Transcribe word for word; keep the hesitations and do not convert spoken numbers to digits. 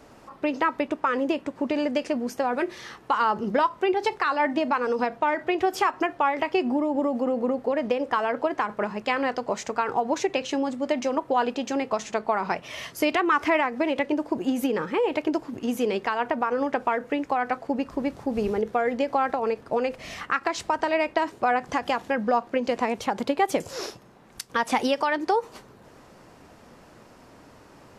প্রিন্টটা আপনি একটু পানি দিয়ে একটু ফুটেলে দেখলে বুঝতে পারবেন। ব্লক প্রিন্ট হচ্ছে কালার দিয়ে বানানো হয়, পার্ল প্রিন্ট হচ্ছে আপনার পার্লটাকে গুরু গুরু গুরু গুরু করে দেন কালার করে তারপরে হয়। কেন এত কষ্ট? কারণ অবশ্যই টেকসই মজবুতের জন্য, কোয়ালিটির জন্য এই কষ্টটা করা হয়। সো এটা মাথায় রাখবেন, এটা কিন্তু খুব ইজি না। হ্যাঁ, এটা কিন্তু খুব ইজি না। এই কালারটা বানানোটা, পার্ল প্রিন্ট করাটা খুবই খুবই খুবই মানে পার্ল দিয়ে করাটা অনেক অনেক আকাশ পাতালের একটা ফারাক থাকে আপনার ব্লক প্রিন্টে থাকে সাথে, ঠিক আছে? আচ্ছা ইয়ে করেন তো,